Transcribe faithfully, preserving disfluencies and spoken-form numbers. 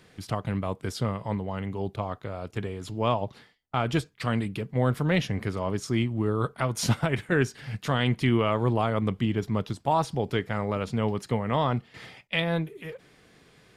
was talking about this uh, on the Wine and Gold Talk uh, today as well. Uh, just trying to get more information, because obviously we're outsiders trying to uh, rely on the beat as much as possible to kind of let us know what's going on. And it,